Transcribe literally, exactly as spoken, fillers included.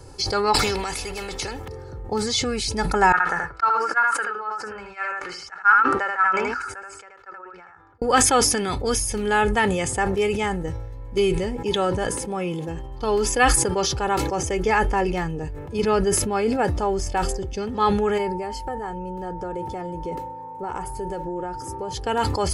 voqea yurmasligim uchun o'zi shu ishni qilardi. Tovus raqsi libosining yaratilishida ham dadamning hissasi katta bo'lgan. U asosini o'z simlaridan yasab bergandi, deydi Iroda Ismoilova. Tovus raqsi boshqa raqqosaga atalgandi. Iroda Ismoilova tovus raqsi uchun Ma'mura Ergashevadan minnatdor ekanligi va aslida bu raqs boshqa raqqos